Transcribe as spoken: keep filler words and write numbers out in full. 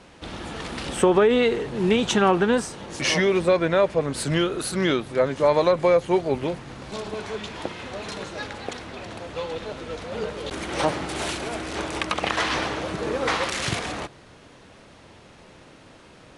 Sobayı ne için aldınız? Üşüyoruz abi, ne yapalım, Isınıyor, ısınıyoruz. Yani şu havalar bayağı soğuk oldu.